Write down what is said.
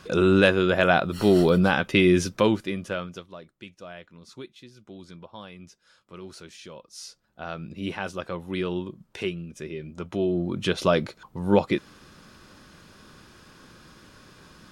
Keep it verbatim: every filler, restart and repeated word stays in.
leather the hell out of the ball, and that appears both in terms of like big diagonal switches, balls in behind, but also shots. Um, he has like a real ping to him. The ball just like rockets